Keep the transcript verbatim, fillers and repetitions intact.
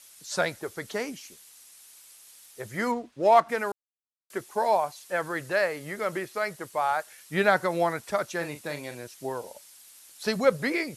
sanctification. If you walk in the cross every day, you're going to be sanctified. You're not going to want to touch anything in this world. See, we're being